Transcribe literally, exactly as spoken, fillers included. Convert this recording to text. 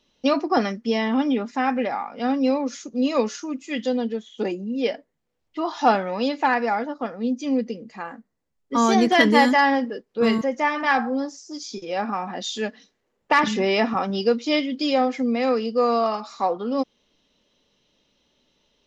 你又不可能编，然后你就发不了，然后你有数，你有数据，真的就随意，就很容易发表，而且很容易进入顶刊。哦，你现在在肯定，加拿大，对，嗯在加拿大，不论私企也好，还是大嗯，学也好，你一个 PhD 要是没有一个好的论